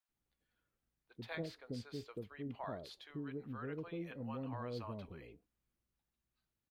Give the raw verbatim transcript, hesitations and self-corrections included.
The text consists of three parts, two written vertically and one horizontally.